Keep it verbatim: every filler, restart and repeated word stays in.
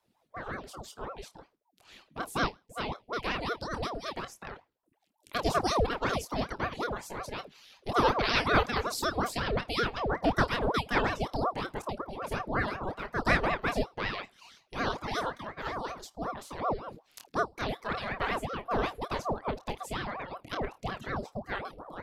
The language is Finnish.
Varallisuusluonnisto. Mä sain, sain, mikä on tunnut edasta. Äiti sun vielä vaistoita vaan hiemassaasne. Mitä on vähän alkaa suussa, mä tiedän, että on aikaa lähtiä tuopeampasti, niin mä saan puolella, mutta koko ajan väsyttää. Ja että johonkin on vähän huolluskunnossa. Tukkalikko ei pääse, että mitä sun on tekisiä, mutta en ole tiedä hauskukaan.